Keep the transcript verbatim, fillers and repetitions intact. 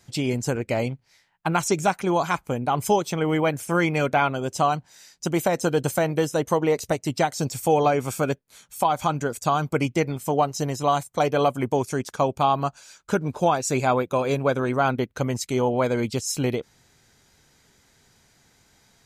into the game. And that's exactly what happened. Unfortunately, we went three nil down at the time. To be fair to the defenders, they probably expected Jackson to fall over for the five hundredth time, but he didn't for once in his life. Played a lovely ball through to Cole Palmer. Couldn't quite see how it got in, whether he rounded Kaminski or whether he just slid it